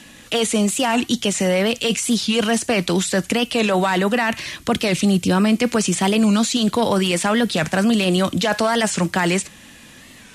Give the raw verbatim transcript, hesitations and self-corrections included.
esencial y que se debe exigir respeto, ¿usted cree que lo va a lograr? Porque definitivamente, pues si salen unos cinco o diez a bloquear Transmilenio, ya todas las troncales